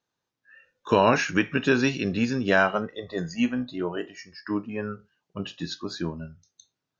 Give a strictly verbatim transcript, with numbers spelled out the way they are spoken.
Korsch widmete sich in diesen Jahren intensiven theoretischen Studien und Diskussionen.